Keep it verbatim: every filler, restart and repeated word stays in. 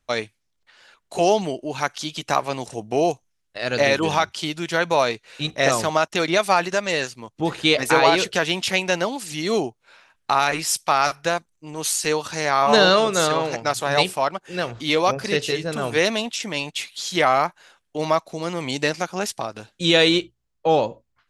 Boy. Como o haki que estava no robô Era do era o Joy. haki do Joy Boy. Essa é Então, uma teoria válida mesmo. porque Mas eu aí. acho que a gente ainda não viu a espada no seu real, Não, no seu, não. na sua real Nem. forma. Não, E eu com certeza acredito não. veementemente que há uma Akuma no Mi dentro daquela espada. E aí, ó.